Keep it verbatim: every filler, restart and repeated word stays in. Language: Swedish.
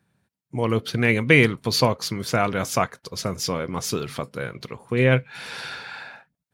måla upp sin egen bild på saker som vi aldrig har sagt. Och sen så är man sur för att det inte då sker.